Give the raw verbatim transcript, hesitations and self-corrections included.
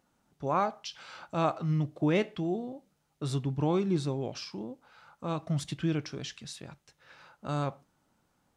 плач, а, но което за добро или за лошо а, конституира човешкия свят. А,